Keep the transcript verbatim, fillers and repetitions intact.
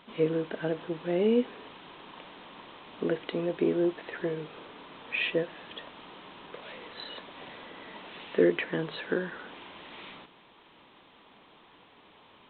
A-loop out of the way, lifting the B-loop through, shift, place, third transfer,